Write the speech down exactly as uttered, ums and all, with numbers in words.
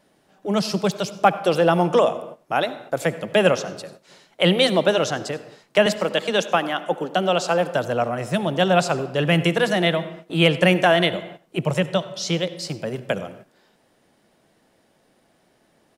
unos supuestos pactos de la Moncloa, ¿vale? Perfecto, Pedro Sánchez. El mismo Pedro Sánchez que ha desprotegido España ocultando las alertas de la Organización Mundial de la Salud del veintitrés de enero y el treinta de enero. Y, por cierto, sigue sin pedir perdón.